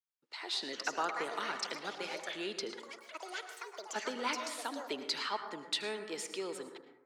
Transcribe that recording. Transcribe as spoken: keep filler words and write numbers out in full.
passionate about their art and what they had created, but they lacked something to help them turn their skills and